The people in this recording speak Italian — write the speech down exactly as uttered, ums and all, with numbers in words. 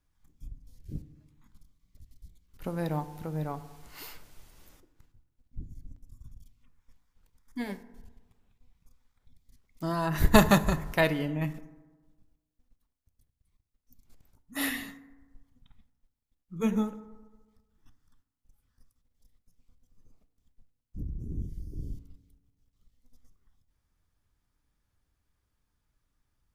Proverò, proverò. Mm. Ah, carine.